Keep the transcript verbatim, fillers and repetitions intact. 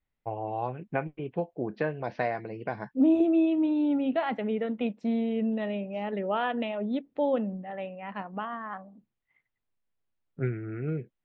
อ๋อ แล้วมีพวกกู่เจิ้งมาแซม อะไรงี้เปล่าครับ? มีมีมีมีก็อาจจะมีดนตรีจีน อะไรอย่างเงี้ย หรือว่าแนวญี่ปุ่น อะไรอย่างเงี้ยค่ะ บ้าง อืม